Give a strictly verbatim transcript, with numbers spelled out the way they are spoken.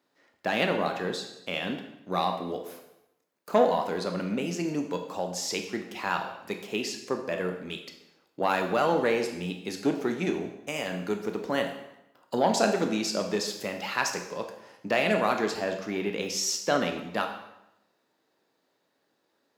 Diana Rogers and Rob Wolf, co-authors of an amazing new book called Sacred Cow, The Case for Better Meat, Why Well-Raised Meat is Good for You and Good for the Planet. Alongside the release of this fantastic book, Diana Rogers has created a stunning doc-